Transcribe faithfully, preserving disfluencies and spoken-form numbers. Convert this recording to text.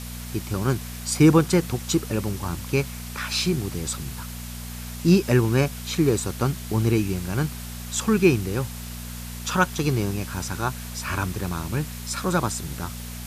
이태원은 세 번째 독집 앨범과 함께 다시 무대에 섭니다. 이 앨범에 실려 있었던 오늘의 유행가는 솔개인데요. 철학적인 내용의 가사가 사람들의 마음을 사로잡았습니다.